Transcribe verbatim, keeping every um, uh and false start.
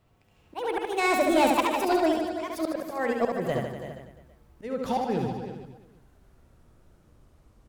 They would recognize that he has absolutely, absolute authority over them. They would call him